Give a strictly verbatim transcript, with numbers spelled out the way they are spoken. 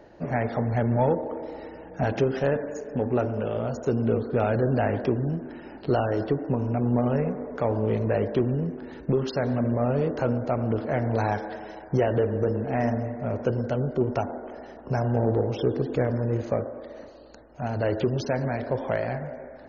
hai không hai mốt. À, trước hết một lần nữa xin được gửi đến đại chúng lời chúc mừng năm mới, cầu nguyện đại chúng bước sang năm mới thân tâm được an lạc, gia đình bình an, à, tinh tấn tu tập. Nam mô Bổn Sư Thích Ca Mâu Ni Phật. À, đại chúng sáng nay có khỏe?